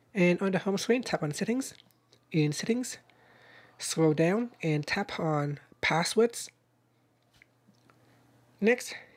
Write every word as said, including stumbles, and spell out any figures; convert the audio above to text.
And on the home screen, tap on Settings. In Settings, scroll down and tap on Passwords. Next,